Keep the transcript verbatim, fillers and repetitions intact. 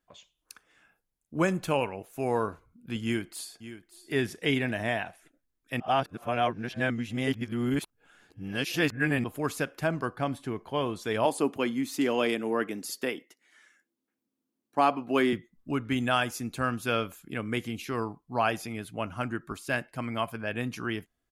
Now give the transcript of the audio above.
Win total for the Utes is eight and a half. And before September comes to a close, they also play U C L A and Oregon State. Probably would be nice in terms of, you know, making sure Rising is one hundred percent coming off of that injury. If